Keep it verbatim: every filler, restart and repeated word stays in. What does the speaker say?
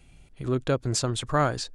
He looked up in some surprise.